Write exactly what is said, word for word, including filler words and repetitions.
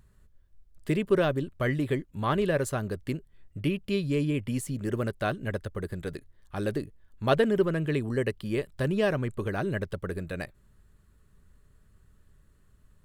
திரிபுராவில் பள்ளிகள் மாநில அரசாங்கத்தின் டிடிஏஏடிசி நிறுவனத்தால் நடத்தப்படுகின்றது அல்லது மத நிறுவனங்களை உள்ளடக்கிய தனியார் அமைப்புகளால் நடத்தப்படுகின்றன.